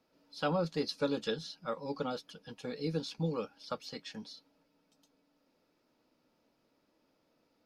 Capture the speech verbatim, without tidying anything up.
Some of these villages are organized into even smaller subsections.